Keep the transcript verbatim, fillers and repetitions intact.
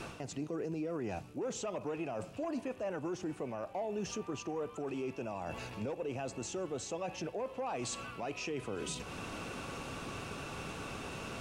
dealer in the area. We're celebrating our forty-fifth anniversary from our all-new superstore at forty-eighth and R. Nobody has the service, selection, or price like Schaefer's.